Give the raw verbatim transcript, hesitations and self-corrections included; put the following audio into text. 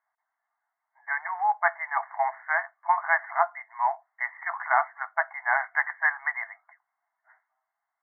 Le nouveau patineur français progresse rapidement et surclasse le patinage d'Axel Médéric.